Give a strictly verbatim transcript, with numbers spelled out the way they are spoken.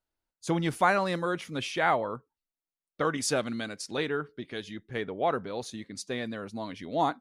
So when you finally emerge from the shower thirty-seven minutes later, because you pay the water bill so you can stay in there as long as you want,